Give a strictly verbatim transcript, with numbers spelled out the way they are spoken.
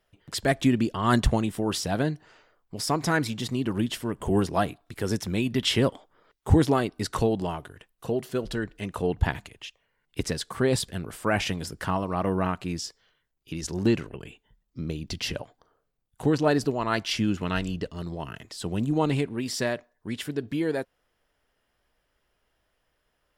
expect you to be on twenty-four seven. Well, sometimes you just need to reach for a Coors Light because it's made to chill. Coors Light is cold lagered, cold filtered, and cold packaged. It's as crisp and refreshing as the Colorado Rockies. It is literally made to chill. Coors Light is the one I choose when I need to unwind. So when you want to hit reset, reach for the beer that